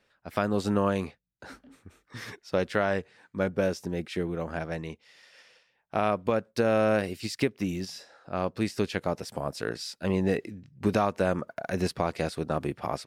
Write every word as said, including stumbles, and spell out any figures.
I find those annoying. So I try my best to make sure we don't have any. Uh, but uh, if you skip these, uh, please still check out the sponsors. I mean, they, without them, this podcast would not be possible.